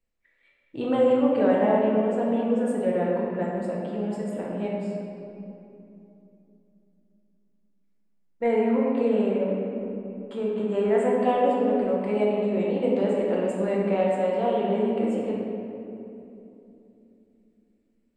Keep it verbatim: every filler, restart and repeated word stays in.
Y me dijo que van a venir unos amigos a celebrar el cumpleaños aquí, unos extranjeros. Me dijo que, que quería ir a San Carlos, pero que no querían ir y venir, entonces que tal vez podían quedarse allá. Yo le dije que sí, que